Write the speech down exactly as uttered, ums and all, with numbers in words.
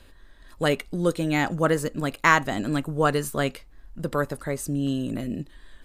like looking at what is it like Advent and like what is like the birth of Christ mean, and